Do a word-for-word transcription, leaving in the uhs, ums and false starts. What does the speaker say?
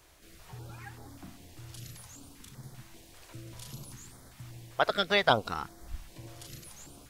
また隠れたんか。